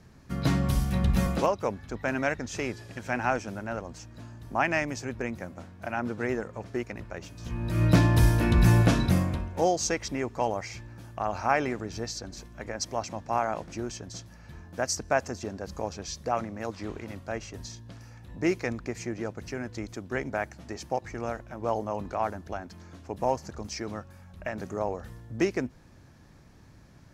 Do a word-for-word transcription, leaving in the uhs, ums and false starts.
Welcome to Pan American Seed in Venhuizen, the Netherlands. My name is Ruud Brinkemper and I'm the breeder of Beacon Impatiens. All six new colors are highly resistant against Plasmopara obtusans. That's the pathogen that causes downy mildew in impatiens. Beacon gives you the opportunity to bring back this popular and well-known garden plant for both the consumer and the grower. Beacon